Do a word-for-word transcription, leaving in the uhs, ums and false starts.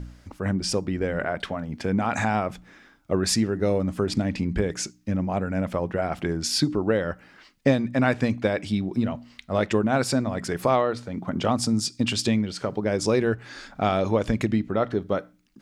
for him to still be there at twenty. To not have a receiver go in the first nineteen picks in a modern N F L draft is super rare. And and I think that he, you know, I like Jordan Addison. I like Zay Flowers. I think Quentin Johnston's interesting. There's a couple guys later uh, who I think could be productive. But